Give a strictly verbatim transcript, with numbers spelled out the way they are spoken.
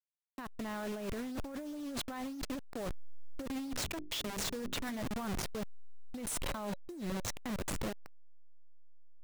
Half an hour later, an orderly was riding to the fort, giving instructions to return at once with Miss Calhoun's chemist.